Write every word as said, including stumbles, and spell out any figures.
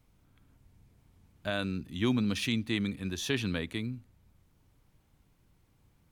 and human-machine teaming in decision-making